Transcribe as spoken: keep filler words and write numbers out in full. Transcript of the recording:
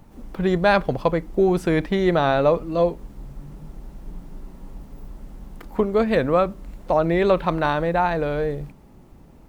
พอดีแม่ผมเข้าไปกู้ซื้อที่มาแล้วแล้วคุณก็เห็นว่าตอนนี้เราทำนาไม่ได้เลย